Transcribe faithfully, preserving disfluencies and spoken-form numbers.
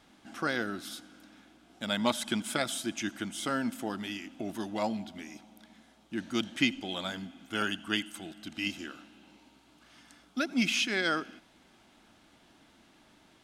prayers, and I must confess that your concern for me overwhelmed me. You're good people, and I'm very grateful to be here. Let me share